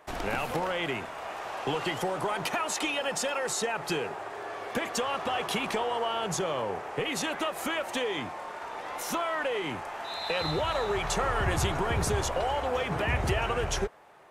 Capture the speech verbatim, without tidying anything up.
Now Brady looking for Gronkowski, and it's intercepted. Picked off by Kiko Alonso. He's at the fifty, thirty, and what a return as he brings this all the way back down to the twenty.